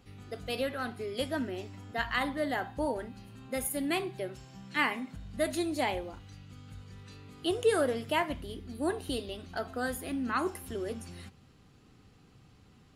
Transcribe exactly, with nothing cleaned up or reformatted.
the periodontal ligament, the alveolar bone, the cementum, and the gingiva. In the oral cavity, wound healing occurs in mouth fluids